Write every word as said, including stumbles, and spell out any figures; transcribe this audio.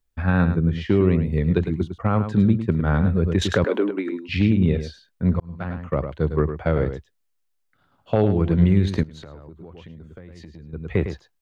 hand and assuring him that he was proud to meet a man who had discovered a real genius and gone bankrupt over a poet. Hallward amused himself with watching the faces in the pit